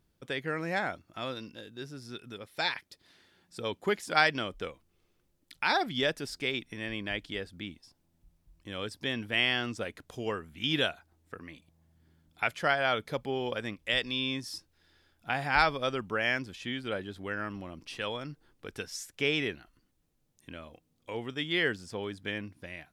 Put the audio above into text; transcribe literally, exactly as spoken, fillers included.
what they currently have. I, this is a, a fact. So, quick side note, though. I have yet to skate in any Nike S Bs. You know, it's been Vans like Pura Vida for me. I've tried out a couple, I think, Etnies. I have other brands of shoes that I just wear them when I'm chilling, but to skate in them, you know, over the years, it's always been Vans.